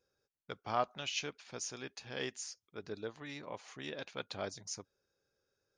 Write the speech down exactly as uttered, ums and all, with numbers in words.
The partnership facilitates the delivery of free advertising support.